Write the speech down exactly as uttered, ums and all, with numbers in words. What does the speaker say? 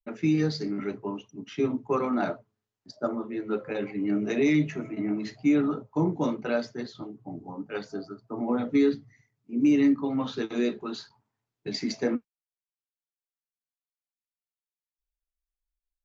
Fotografías en reconstrucción coronal. Estamos viendo acá el riñón derecho, el riñón izquierdo, con contrastes, son con contrastes de tomografías, y miren cómo se ve, pues, el sistema